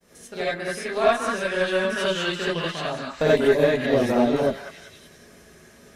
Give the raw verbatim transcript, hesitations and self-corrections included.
Jakby sytuacja zagrażająca życiu do czadu.